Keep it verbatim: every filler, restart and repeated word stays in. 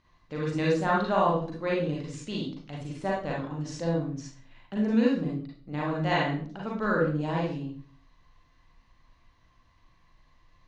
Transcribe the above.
There was no sound at all but the grating of his feet as he set them on the stones, and the movement, now and then, of a bird in the ivy.